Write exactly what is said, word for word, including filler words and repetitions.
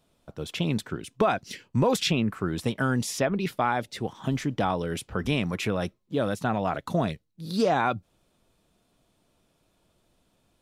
those chains crews. But most chain crews, they earn seventy-five to one hundred dollars per game, which you're like, yo, that's not a lot of coin. Yeah.